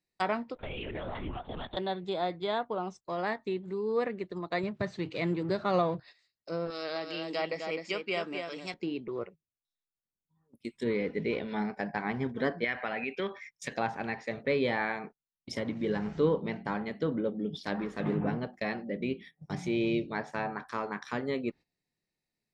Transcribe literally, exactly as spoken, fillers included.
Sekarang tuh kayak ya udahlah hemat-hemat energi aja, pulang sekolah tidur gitu. Makanya pas weekend juga kalau, eee, lagi nggak ada side job ya milihnya tidur. Gitu ya, jadi emang tantangannya berat ya, apalagi tuh sekelas anak S M P yang bisa dibilang tuh mentalnya tuh belum belum stabil-stabil banget kan, jadi masih masa nakal-nakalnya gitu.